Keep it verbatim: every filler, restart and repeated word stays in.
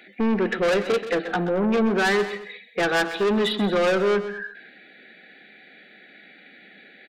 wird häufig das Ammoniumsalz der racemischen Säure